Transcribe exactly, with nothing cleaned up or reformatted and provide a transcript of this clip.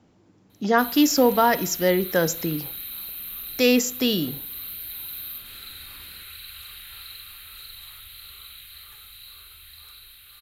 Yaki soba is very thirsty. Tasty.